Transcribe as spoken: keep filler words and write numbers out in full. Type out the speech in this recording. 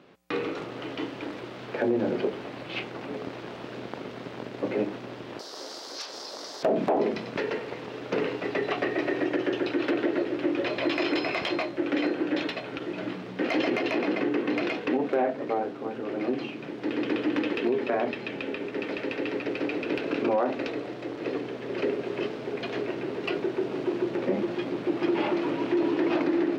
Come in a little. Okay. Move back about a quarter of an inch. Move back. More. Okay.